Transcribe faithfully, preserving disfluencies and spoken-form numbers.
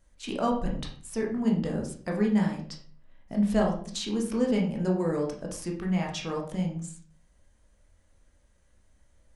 She opened certain windows every night and felt that she was living in the world of supernatural things.